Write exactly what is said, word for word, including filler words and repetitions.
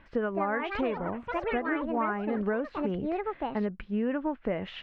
stood a large table spread with wine and roast meat and a beautiful fish